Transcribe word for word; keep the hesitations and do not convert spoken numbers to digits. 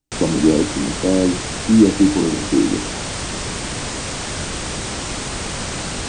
familiar occidental, y así por el estilo.